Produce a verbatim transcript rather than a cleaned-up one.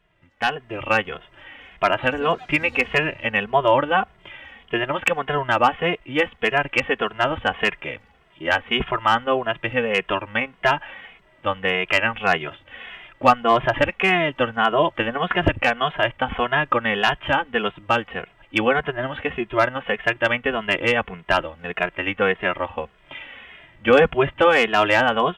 de rayos. Para hacerlo tiene que ser en el modo horda. Tendremos que montar una base y esperar que ese tornado se acerque, y así formando una especie de tormenta donde caerán rayos. Cuando se acerque el tornado tendremos que acercarnos a esta zona con el hacha de los Vulture. Y bueno, tendremos que situarnos exactamente donde he apuntado, en el cartelito ese rojo. Yo he puesto en la oleada dos